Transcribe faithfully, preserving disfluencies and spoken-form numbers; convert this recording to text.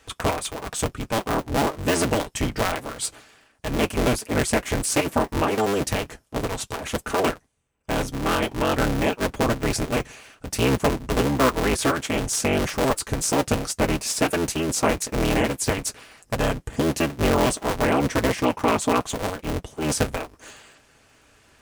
crosswalks so people are more visible to drivers. And making those intersections safer might only take a little splash of color. As My Modern Net reported recently, a team from Bloomberg Research and Sam Schwartz Consulting studied seventeen sites in the United States that had painted murals around traditional crosswalks or in place of them.